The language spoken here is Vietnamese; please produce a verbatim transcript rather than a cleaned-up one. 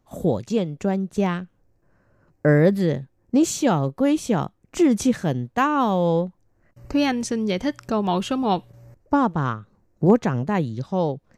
火箭专家。儿子，你小归小，志气很大哦。Thúy Anh xin giải thích câu mẫu số một. 爸爸，我长大以后